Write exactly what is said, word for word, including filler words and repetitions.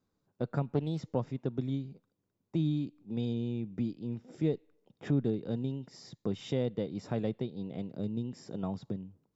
A company's profitability may be inferred through the earnings per share that is highlighted in an earnings announcement